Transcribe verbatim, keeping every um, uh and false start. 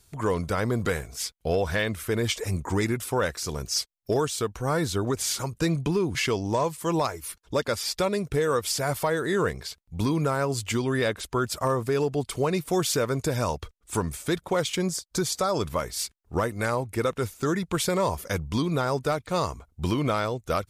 Grown diamond bands, all hand-finished and graded for excellence. Or surprise her with something blue she'll love for life, like a stunning pair of sapphire earrings. Blue Nile's jewelry experts are available twenty-four seven to help, from fit questions to style advice. Right now, get up to thirty percent off at Blue Nile dot com. Blue Nile dot